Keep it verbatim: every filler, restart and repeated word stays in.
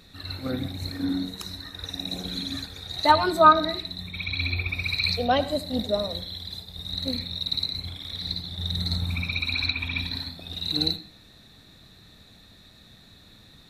That one's longer. It might just be drawn. Hmm. Hmm.